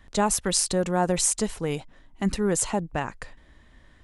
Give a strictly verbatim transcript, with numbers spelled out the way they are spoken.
Jasper stood rather stiffly and threw his head back.